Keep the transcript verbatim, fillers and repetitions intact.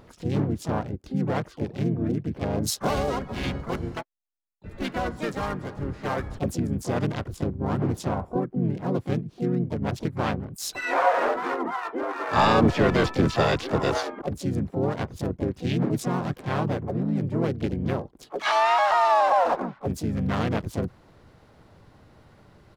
Then we saw a T-Rex get angry because oh, he couldn't because his arms are too short. In Season seven, Episode one, we saw Horton the elephant hearing domestic violence. I'm sure there's two sides to this. In Season four, Episode thirteen, we saw a cow that really enjoyed getting milked. In Season nine, Episode